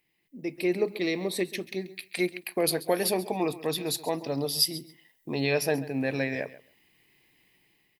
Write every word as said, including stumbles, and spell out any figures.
de qué es lo que le hemos hecho, qué, qué, qué- o sea, cuáles son como los pros y los contras. No sé si me llegas a entender la idea.